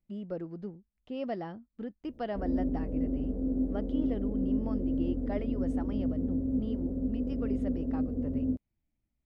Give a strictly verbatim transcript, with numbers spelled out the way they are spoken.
ಈ ಬರುವುದು ಕೇವಲ ವೃತ್ತಿಪರವಲ್ಲದ್ದಾಗಿರದೆ ವಕೀಲರು ನಿಮ್ಮೊಂದಿಗೆ ಕಳೆಯುವ ಸಮಯವನ್ನು ನೀವು ಮಿತಿಗೊಳಿಸಬೇಕಾಗುತ್ತದೆ.